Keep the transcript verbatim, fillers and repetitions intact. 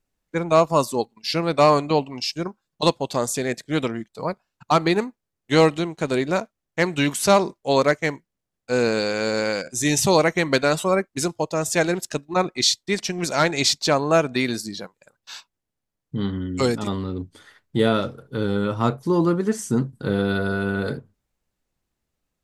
daha fazla olduğunu düşünüyorum ve daha önde olduğunu düşünüyorum. O da potansiyelini etkiliyordur büyük ihtimal. Ama benim gördüğüm kadarıyla hem duygusal olarak hem eee zihinsel olarak hem bedensel olarak bizim potansiyellerimiz kadınlarla eşit değil. Çünkü biz aynı eşit canlılar değiliz diyeceğim yani. Hmm, Öyle diyeyim. anladım. Ya e, haklı olabilirsin. E,